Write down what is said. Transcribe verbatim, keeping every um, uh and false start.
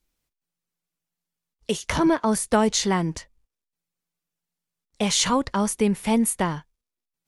Ich komme aus Deutschland. Er schaut aus dem Fenster.